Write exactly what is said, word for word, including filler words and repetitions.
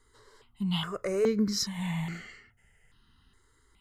And now eggs.